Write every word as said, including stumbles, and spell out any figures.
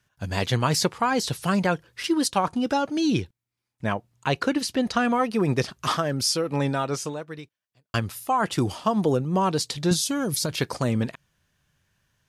Imagine my surprise to find out she was talking about me. Now, I could have spent time arguing that I'm certainly not a celebrity. I'm far too humble and modest to deserve such acclaim, and